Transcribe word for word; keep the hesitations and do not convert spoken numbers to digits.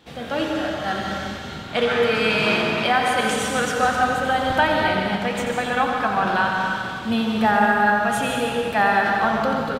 toitujad, eriti jah, sellises suures kohas nagu seda on ju Tallinn, et võiks seda palju rohkem olla ning Basiilik on tuntud